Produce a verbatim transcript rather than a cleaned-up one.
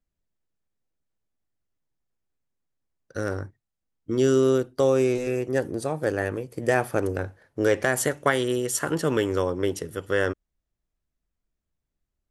À, như tôi nhận job về làm ấy thì đa phần là người ta sẽ quay sẵn cho mình rồi, mình chỉ việc về